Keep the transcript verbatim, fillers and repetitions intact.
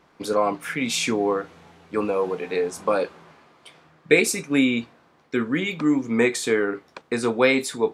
at all, I'm pretty sure you'll know what it is. But basically, the Regroove Mixer is a way to